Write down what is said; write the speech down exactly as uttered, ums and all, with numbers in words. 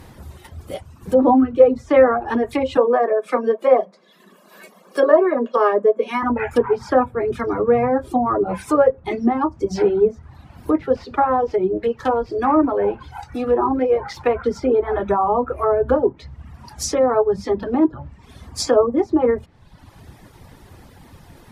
The woman gave Sarah an official letter from the vet. The letter implied that the animal could be suffering from a rare form of foot and mouth disease, which was surprising because normally you would only expect to see it in a dog or a goat. Sarah was sentimental, so this made her